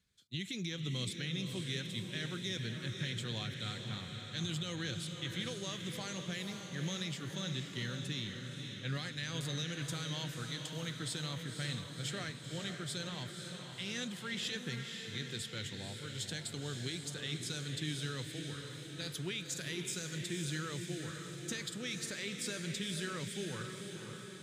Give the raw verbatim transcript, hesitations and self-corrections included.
You can give the most meaningful gift you've ever given at paint your life dot com. And there's no risk. If you don't love the final painting, your money's refunded, guaranteed. And right now is a limited time offer. Get twenty percent off your painting. That's right, twenty percent off. And free shipping. To get this special offer, just text the word WEEKS to eight seven two zero four. That's WEEKS to eight seven two zero four. Text WEEKS to eight seven two zero four.